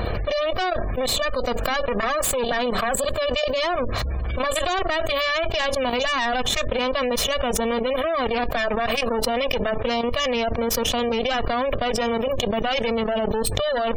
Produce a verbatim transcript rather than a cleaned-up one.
प्रियंका मिश्रा को तत्काल प्रभाव से लाइन हाजिर कर दिया गया। मजेदार बात यह है कि आज महिला आरक्षक प्रियंका मिश्रा का जन्मदिन है और यह कार्यवाही हो जाने के बाद प्रियंका ने अपने सोशल मीडिया अकाउंट पर जन्मदिन की बधाई देने वाले दोस्तों और